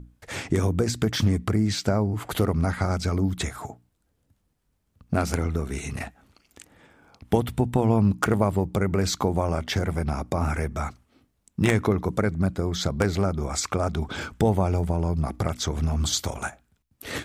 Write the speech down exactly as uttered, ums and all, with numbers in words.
Jeho bezpečný prístav, v ktorom nachádzal útechu. Nazrel do Víne. Pod popolom krvavo prebleskovala červená pahreba. Niekoľko predmetov sa bez ľadu a skladu povaľovalo na pracovnom stole.